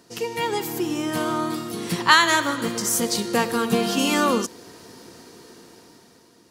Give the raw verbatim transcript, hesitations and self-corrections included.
You can really feel I never meant to set you back on your heels.